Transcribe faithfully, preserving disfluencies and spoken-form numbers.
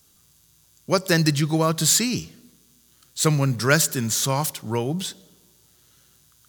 What then did you go out to see? Someone dressed in soft robes?